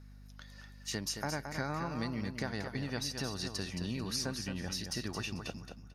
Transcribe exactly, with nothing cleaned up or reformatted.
James Alaka mène une carrière universitaire aux États-Unis au sein de l'université de Washington.